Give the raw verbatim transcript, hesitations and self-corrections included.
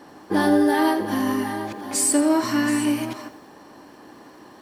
La la la, so high.